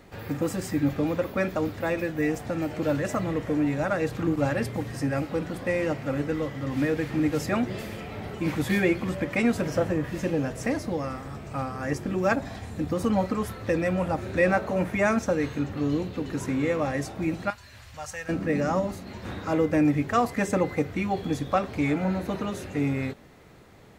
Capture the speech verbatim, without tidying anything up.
Entonces, si nos podemos dar cuenta, un tráiler de esta naturaleza no lo podemos llegar a estos lugares, porque si dan cuenta ustedes a través de, lo, de los medios de comunicación, inclusive vehículos pequeños se les hace difícil el acceso a, a este lugar. Entonces nosotros tenemos la plena confianza de que el producto que se lleva a Escuintla va a ser entregado a los damnificados, que es el objetivo principal que hemos nosotros eh,